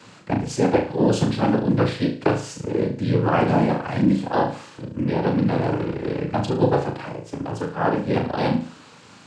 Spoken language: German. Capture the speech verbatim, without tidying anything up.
dann ist ja der große schon der Unterschied, dass äh, die Rider ja eigentlich auf mehr oder minder äh, ganz Europa verteilt sind. Also gerade hier in Bayern